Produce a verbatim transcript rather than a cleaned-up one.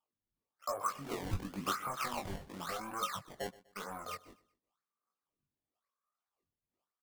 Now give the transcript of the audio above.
Auch hier wurde die Beschaffung durch die Wende abrupt beendet.